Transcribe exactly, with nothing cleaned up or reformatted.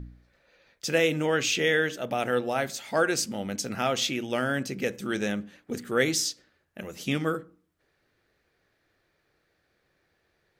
Today, Nora shares about her life's hardest moments and how she learned to get through them with grace and with humor.